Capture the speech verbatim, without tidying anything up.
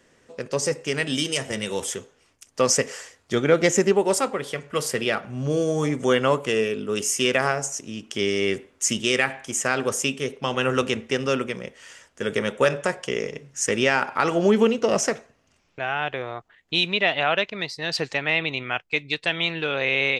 Entonces tienen líneas de negocio. Entonces, yo creo que ese tipo de cosas, por ejemplo, sería muy bueno que lo hicieras y que siguieras quizá algo así, que es más o menos lo que entiendo de lo que me, de lo que me cuentas, que sería algo muy bonito de hacer. Claro. Y mira, ahora que mencionas el tema de mini market, yo también lo he